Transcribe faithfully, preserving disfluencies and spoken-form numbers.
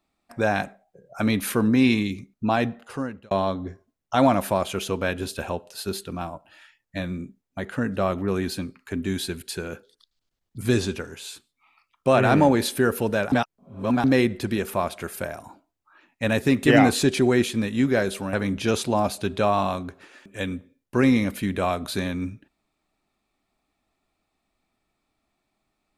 that, I mean, for me, my current dog, I want to foster so bad just to help the system out. And my current dog really isn't conducive to visitors. But mm. I'm always fearful that I'm not made to be a foster fail. And I think given yeah. the situation that you guys were having, just lost a dog and bringing a few dogs in,